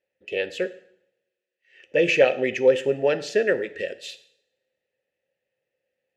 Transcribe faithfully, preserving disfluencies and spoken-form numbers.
Cancer. They shout and rejoice when one sinner repents.